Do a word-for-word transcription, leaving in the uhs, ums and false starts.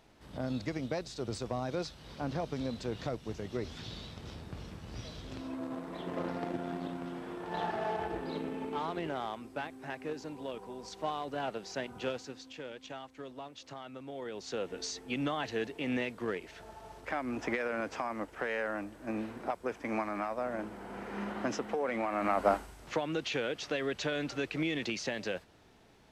and giving beds to the survivors and helping them to cope with their grief. Arm in arm, backpackers and locals filed out of Saint Joseph's Church after a lunchtime memorial service, united in their grief. Come together in a time of prayer and, and uplifting one another and, and supporting one another. From the church, they returned to the community centre.